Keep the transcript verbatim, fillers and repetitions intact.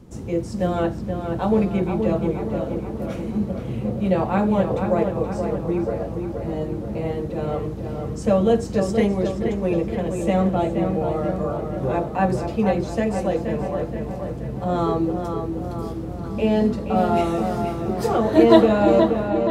It's not, not, I want to give you double your double. You know, I want to write books that are reread. And, and um, so let's distinguish between a kind of soundbite memoir, or I, I was a teenage sex slave memoir. Um, and, uh, no, and, uh,